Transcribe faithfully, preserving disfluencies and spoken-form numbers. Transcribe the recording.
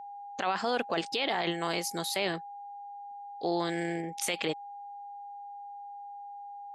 trabajador cualquiera, él no es, no sé, un secretario